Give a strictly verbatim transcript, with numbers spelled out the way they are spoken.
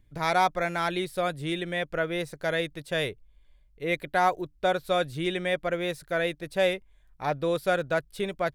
धारा प्रणालीसँ झीलमे प्रवेश करैत छै, एकटा उत्तरसँ झीलमे प्रवेश करैत छै आ दोसर दक्षिण पच्छिम दिससँ झीलमे प्रवेश करैत छै।